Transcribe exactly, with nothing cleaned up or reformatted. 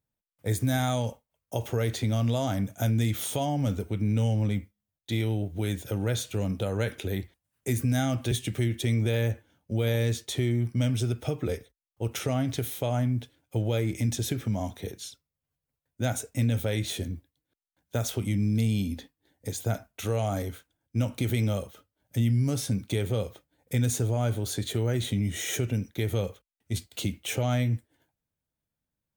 is now operating online, and the farmer that would normally deal with a restaurant directly is now distributing their wares to members of the public or trying to find a way into supermarkets. That's innovation. That's what you need. It's that drive, not giving up. And you mustn't give up. In a survival situation, you shouldn't give up. You keep trying